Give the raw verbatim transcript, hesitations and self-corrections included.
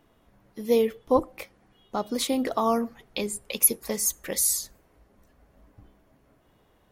Their book publishing arm is Express Press.